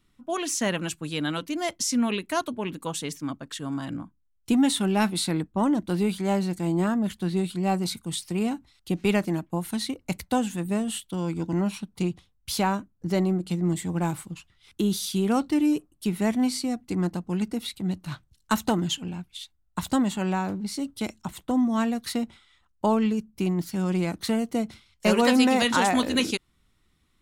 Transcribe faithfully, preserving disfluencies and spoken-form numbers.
από όλες τις έρευνες που γίνανε, ότι είναι συνολικά το πολιτικό σύστημα απαξιωμένο. Τι μεσολάβησε λοιπόν από το δύο χιλιάδες δεκαεννιά μέχρι το δύο χιλιάδες είκοσι τρία και πήρα την απόφαση, εκτός βεβαίως το γεγονός ότι πια δεν είμαι και δημοσιογράφος. Η χειρότερη κυβέρνηση από τη μεταπολίτευση και μετά. Αυτό μεσολάβησε. Αυτό μεσολάβησε και αυτό μου άλλαξε όλη την θεωρία. Ξέρετε, θεωρείτε εγώ αυτή είμαι... η κυβέρνηση α... ότι είναι χειρότερη?